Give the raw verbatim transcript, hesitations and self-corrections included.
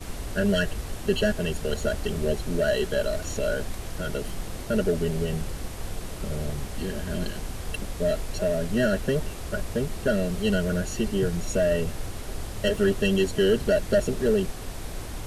And like, the Japanese voice acting was way better, so kind of kind of a win-win. Um, yeah, hell yeah. But uh, yeah, I think I think um, you know, when I sit here and say everything is good, that doesn't really